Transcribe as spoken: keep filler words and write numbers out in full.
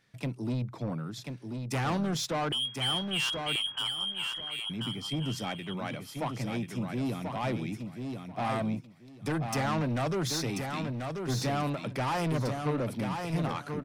lead corners down their start, down their start, down their start. Because he decided to ride a fucking A T V on bye week. Um, they're down another safety. They're down a guy I never heard of, guy Pinnock, who